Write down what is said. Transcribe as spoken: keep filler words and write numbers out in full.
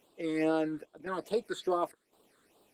and then I'll take the straw